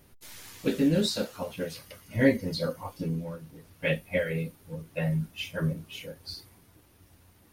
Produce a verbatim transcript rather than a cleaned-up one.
Within those subcultures, Harringtons are often worn with Fred Perry or Ben Sherman shirts.